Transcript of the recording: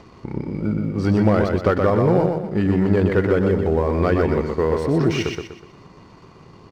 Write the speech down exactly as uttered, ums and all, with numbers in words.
занимаюсь не так давно, и у меня никогда не было наемных служащих.